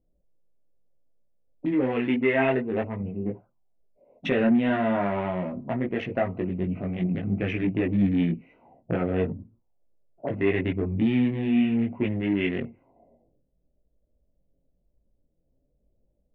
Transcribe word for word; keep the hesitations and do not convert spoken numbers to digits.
Io ho l'ideale della famiglia, cioè la mia, a me piace tanto l'idea di famiglia, mi piace l'idea di eh, avere dei bambini, quindi